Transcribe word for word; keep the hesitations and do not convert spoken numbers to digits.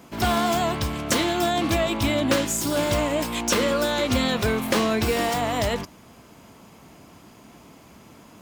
Till I'm breaking a sweat, till I never forget.